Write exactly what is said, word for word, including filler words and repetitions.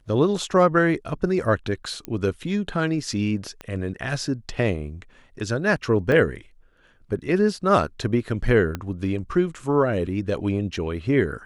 The little strawberry up in the Arctics with a few tiny seeds and an acid tang is a natural berry, but it is not to be compared with the improved variety that we enjoy here.